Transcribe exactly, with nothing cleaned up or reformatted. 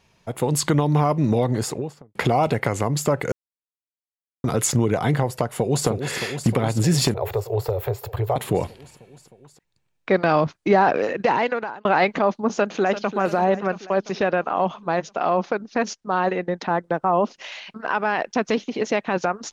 wir uns genommen haben. Morgen ist Ostern. Klar, der Kar-Samstag äh, als nur der Einkaufstag vor Ostern. Vor Ostern, Ostern Wie bereiten Ostern, Sie sich denn auf das Osterfest privat vor? Genau. Ja, der ein oder andere Einkauf muss dann vielleicht noch mal sein. Man freut sich ja dann auch meist auf ein Festmahl in den Tagen darauf. Aber tatsächlich ist ja Kar-Samstag